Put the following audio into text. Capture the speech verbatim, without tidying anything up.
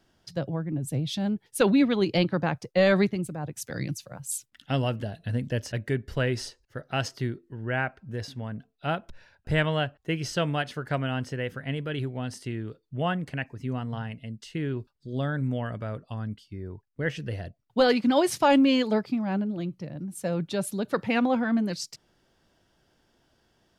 to the organization. So we really anchor back to everything's about experience for us. I love that. I think that's a good place for us to wrap this one up. Pamela, thank you so much for coming on today. For anybody who wants to, one, connect with you online, and two, learn more about OnCue, where should they head? Well, you can always find me lurking around in LinkedIn. So just look for Pamela Herman. There's